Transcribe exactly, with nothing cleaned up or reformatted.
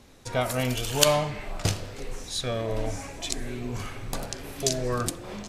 It's got range as well. So two, four,